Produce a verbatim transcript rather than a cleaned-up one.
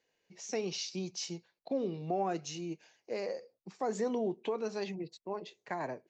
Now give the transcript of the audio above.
sem cheat, com mod, é, fazendo todas as missões. Cara,